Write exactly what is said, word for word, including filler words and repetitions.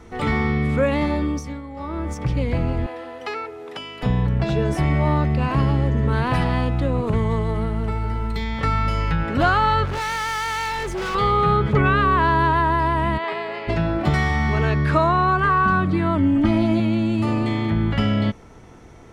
Friends who once cared just walk out my door. Love has no pride. When I call out your name,